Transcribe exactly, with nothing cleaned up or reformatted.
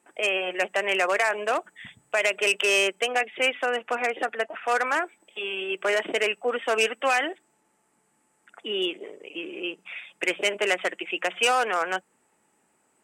eh, lo están elaborando, para que el que tenga acceso después a esa plataforma y pueda hacer el curso virtual y, y presente la certificación o no